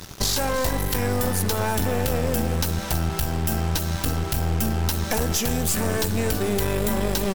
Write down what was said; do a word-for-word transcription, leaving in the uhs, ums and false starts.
Sun fills my head, and dreams hang in the air.